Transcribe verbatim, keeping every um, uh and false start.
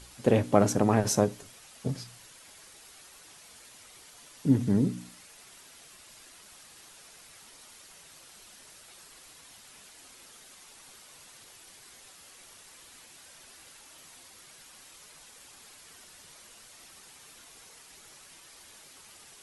Tres para ser más exactos. Ujú.